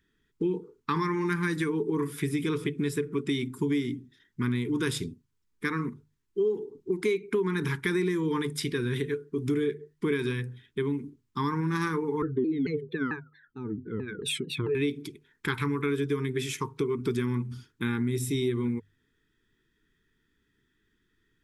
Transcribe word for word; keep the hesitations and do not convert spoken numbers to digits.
ও, আমার মনে হয় যে ও ওর ফিজিক্যাল ফিটনেসের প্রতি খুবই মানে উদাসীন। কারণ ও, ওকে একটু মানে ধাক্কা দিলে ও অনেক ছিটা যায়, ও দূরে পড়ে যায়। এবং আমার মনে হয় ও ওর ডেইলি লাইফটা শারীরিক কাঠামোটা যদি অনেক বেশি শক্ত করতো, যেমন আহ, মেসি এবং